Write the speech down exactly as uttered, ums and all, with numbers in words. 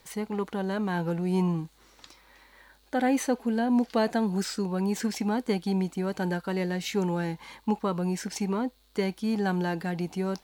sek loptala magaluin. Taray sa kula mukpa tang husu bangi subsima teki mitio tanda kale la shionwe mukpa bangi subsima teki lamla gadi tio